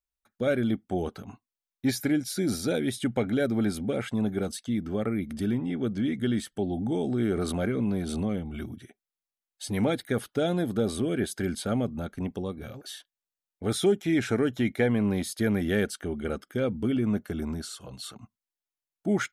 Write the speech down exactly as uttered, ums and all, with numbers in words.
Парили потом. И стрельцы с завистью поглядывали с башни на городские дворы, где лениво двигались полуголые, разморенные зноем люди. Снимать кафтаны в дозоре стрельцам, однако, не полагалось. Высокие и широкие каменные стены Яицкого городка были накалены солнцем. Пушки